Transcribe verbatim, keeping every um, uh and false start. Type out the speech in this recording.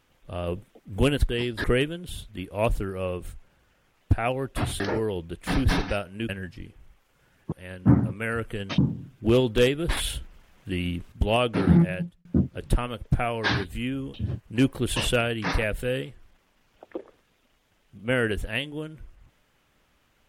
Uh, Gwyneth Cravens, the author of Power to the World, The Truth About Nuclear Energy. And American Will Davis, the blogger at Atomic Power Review, Nuclear Society Cafe. Meredith Angwin,